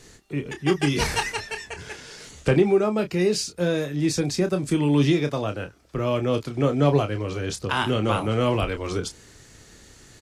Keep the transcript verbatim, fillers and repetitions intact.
Iupi. Tenim un home que és eh, llicenciat en Filologia Catalana, però no, no, no hablaremos de esto. Ah, no, no, no, no hablaremos de esto.